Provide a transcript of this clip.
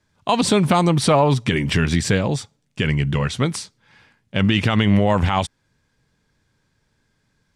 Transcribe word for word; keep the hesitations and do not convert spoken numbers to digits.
all of a sudden found themselves getting jersey sales, getting endorsements, and becoming more of house.